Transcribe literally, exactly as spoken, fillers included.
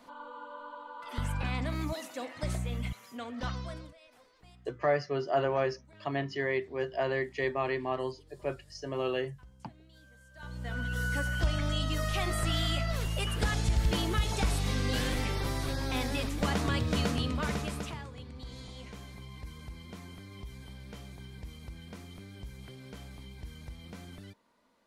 These animals don't listen. No, not when the price was otherwise commensurate with other J-body models equipped similarly.